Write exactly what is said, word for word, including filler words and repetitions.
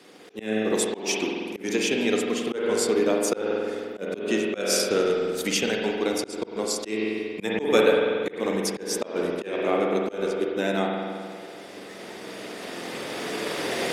rozpočtu. Vyřešení rozpočtové konsolidace totiž bez zvýšené konkurenceschopnosti nepovede k ekonomické stabilitě a právě proto je nezbytné na